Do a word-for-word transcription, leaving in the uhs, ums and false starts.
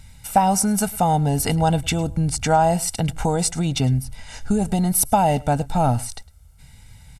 Thousands of farmers in one of Jordan's driest and poorest regions who have been inspired by the past.